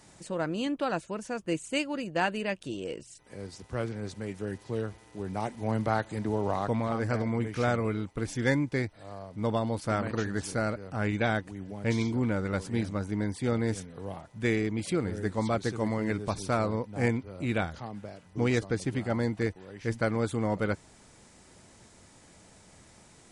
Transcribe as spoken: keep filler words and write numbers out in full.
asesoramiento a las fuerzas de seguridad iraquíes. Como ha dejado muy claro el presidente, no vamos a regresar a Irak en ninguna de las mismas dimensiones de misiones de combate como en el pasado en Irak. Muy específicamente, esta no es una operación